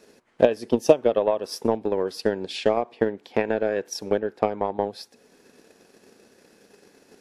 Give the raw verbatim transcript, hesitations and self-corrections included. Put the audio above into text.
As you can see, I've got a lot of snowblowers here in the shop. Here in Canada, it's wintertime almost.